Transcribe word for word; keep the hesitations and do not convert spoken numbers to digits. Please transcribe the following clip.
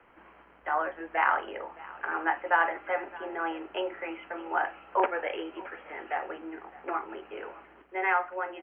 dollars in value. Um, that's about a seventeen million dollars increase from what over the eighty percent that we normally do. Then I also want you